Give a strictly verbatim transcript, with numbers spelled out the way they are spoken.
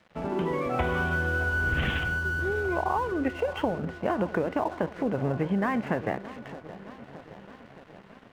Ja, ein bisschen schon. Ja, das gehört ja auch dazu, dass man sich hineinversetzt.